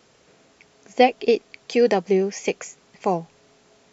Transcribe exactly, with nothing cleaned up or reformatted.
Z eight Q W six four